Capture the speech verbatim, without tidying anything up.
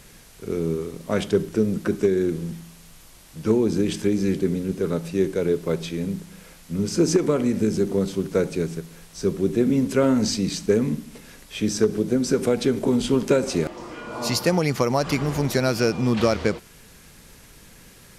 așteptând câte douăzeci treizeci de minute la fiecare pacient, nu să se valideze consultația asta, să putem intra în sistem și să putem să facem consultația. Sistemul informatic nu funcționează nu doar pe